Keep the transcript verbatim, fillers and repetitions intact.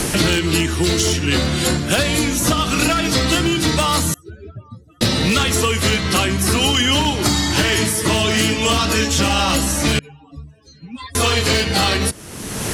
Mnich uśli, hej, zagrajcie mi bas. Najsoj wytańcuju, hej, swoi młody czas. Najsoj wytańcuju.